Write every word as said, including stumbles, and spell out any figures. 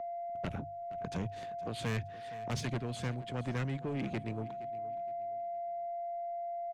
¿cachai? Entonces hace que todo sea mucho más dinámico y que ningún